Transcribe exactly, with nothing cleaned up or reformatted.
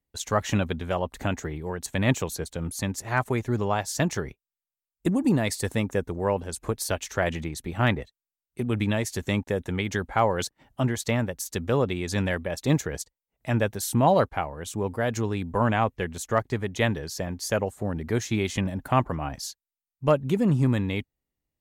destruction of a developed country or its financial system since halfway through the last century. It would be nice to think that the world has put such tragedies behind it. It would be nice to think that the major powers understand that stability is in their best interest, and that the smaller powers will gradually burn out their destructive agendas and settle for negotiation and compromise. But given human nature,